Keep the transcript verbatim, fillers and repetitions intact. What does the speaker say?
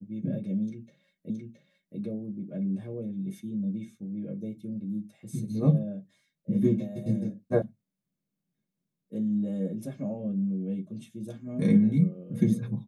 بيبقى جميل. الجو بيبقى الهواء اللي فيه نظيف، وبيبقى بداية يوم جديد تحس بالظبط. كده. ال- بالظبط. ال- الزحمة اه إن ما يكونش فيه زحمة، فاهمني؟ مفيش و... زحمة